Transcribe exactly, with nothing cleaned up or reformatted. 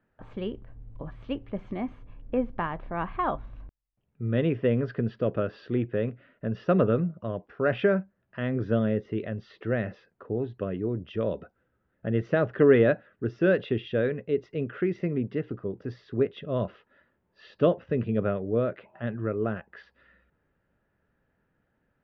Sleep or sleeplessness is bad for our health. Many things can stop us sleeping, and some of them are pressure, anxiety, and stress caused by your job. And in South Korea, research has shown it's increasingly difficult to switch off. Stop thinking about work and relax.